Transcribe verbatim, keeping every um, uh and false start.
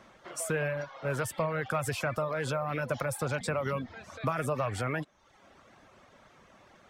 zespoły klasy światowej, że one te proste rzeczy robią bardzo dobrze. My